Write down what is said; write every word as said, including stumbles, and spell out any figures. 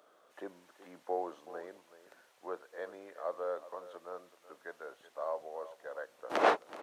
Tim Tebow's name with any other consonant to get a Star Wars character.